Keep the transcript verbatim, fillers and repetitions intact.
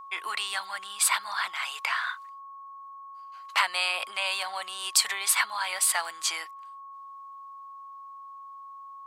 우리 영혼이 사모하나이다. 밤에 내 영혼이 주를 사모하여 싸운즉